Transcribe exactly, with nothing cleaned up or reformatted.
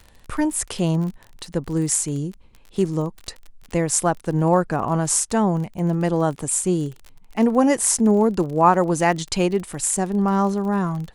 Prince came to the blue sea. He looked. There slept the Norka on a stone in the middle of the sea, and when it snored the water was agitated for seven miles around.